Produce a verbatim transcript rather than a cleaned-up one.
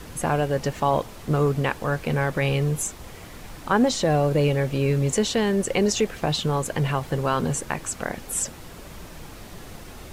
It's out of the default mode network in our brains. On the show, they interview musicians, industry professionals, and health and wellness experts.